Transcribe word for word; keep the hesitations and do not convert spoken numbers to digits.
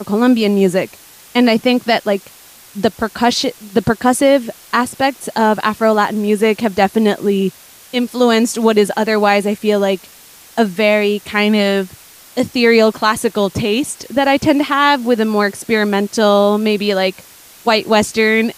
Colombian music. And I think that like the percussion, the percussive aspects of Afro-Latin music have definitely influenced what is otherwise, I feel like, a very kind of ethereal classical taste that I tend to have with a more experimental, maybe like white Western